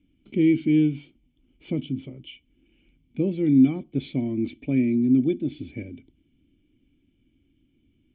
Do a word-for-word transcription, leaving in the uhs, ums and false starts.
case is such and such. Those are not the songs playing in the witness's head.